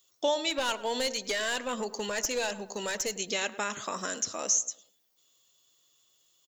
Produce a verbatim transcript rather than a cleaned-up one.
قومی بر قوم دیگر و حکومتی بر حکومت دیگر برخواهند خاست.